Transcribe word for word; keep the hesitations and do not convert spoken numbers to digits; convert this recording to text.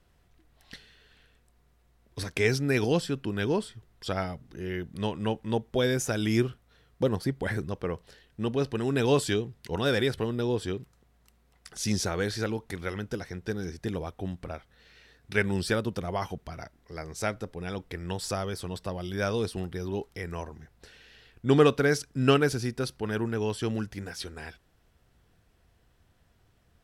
O sea, que es negocio tu negocio. O sea, eh, no, no, no puedes salir... Bueno, sí puedes, ¿no? Pero no puedes poner un negocio, o no deberías poner un negocio, sin saber si es algo que realmente la gente necesita y lo va a comprar. Renunciar a tu trabajo para lanzarte a poner algo que no sabes o no está validado es un riesgo enorme. Número tres, no necesitas poner un negocio multinacional.